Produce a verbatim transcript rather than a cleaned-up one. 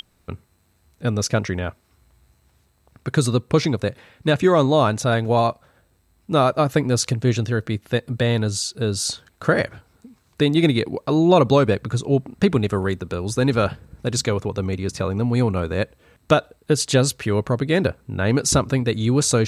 in this country now because of the pushing of that. Now, if you're online saying, well, no, I think this conversion therapy th- ban is, is crap, then you're going to get a lot of blowback because all people never read the bills. They never, they just go with what the media is telling them. We all know that. But it's just pure propaganda. Name it something that you associate